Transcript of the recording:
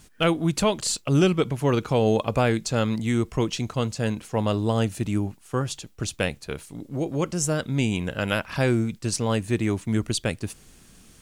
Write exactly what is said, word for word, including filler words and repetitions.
Now, we talked a little bit before the call about um, you approaching content from a live video first perspective. What, what does that mean, and how does live video, from your perspective,